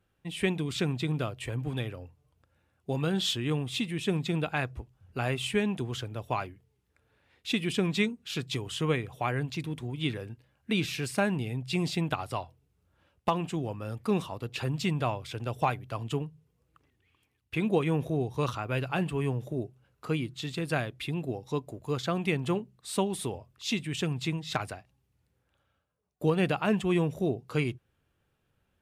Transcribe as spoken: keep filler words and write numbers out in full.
宣读圣经的全部内容。我们使用戏剧圣经的 app 来宣读神的话语。戏剧圣经是九十位华人基督徒艺人历时三年精心打造，帮助我们更好地沉浸到神的话语当中。苹果用户和海外的安卓用户可以直接在苹果和谷歌商店中搜索戏剧圣经下载。国内的安卓用户可以